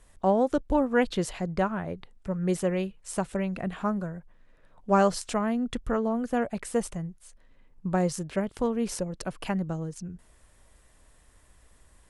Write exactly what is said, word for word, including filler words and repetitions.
All the poor wretches had died from misery, suffering, and hunger, whilst trying to prolong their existence by the dreadful resort of cannibalism.